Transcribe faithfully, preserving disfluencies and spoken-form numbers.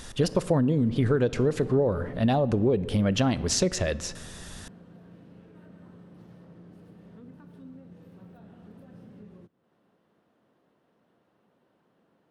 Just before noon, he heard a terrific roar, and out of the wood came a giant with six heads.